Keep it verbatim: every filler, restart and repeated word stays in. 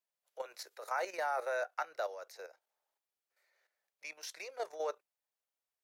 und drei Jahre andauerte. Die Muslime wurden